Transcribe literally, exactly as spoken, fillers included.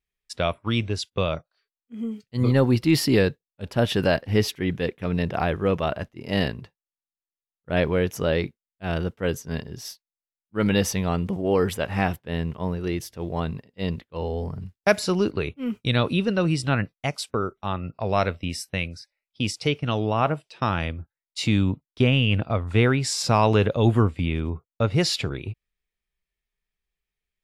stuff. Read this book. Mm-hmm. And, you know, we do see a, a touch of that history bit coming into iRobot at the end, right? Where it's like uh, the president is reminiscing on the wars that have been only leads to one end goal. And absolutely. Mm. You know, even though he's not an expert on a lot of these things, he's taken a lot of time to gain a very solid overview of history.